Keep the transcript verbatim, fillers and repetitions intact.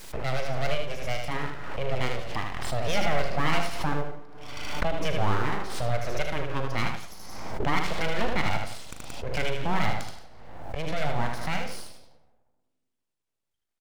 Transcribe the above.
There was a wedding visitor in the manuscript. So here there was wives from Côte d'Ivoire, so it's a different context. But you can look at it, you can import it into your workspace.